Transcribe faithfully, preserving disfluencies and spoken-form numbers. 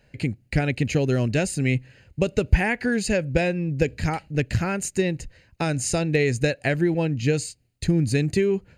can kind of control their own destiny. But the Packers have been the co- the constant on Sundays that everyone just tunes into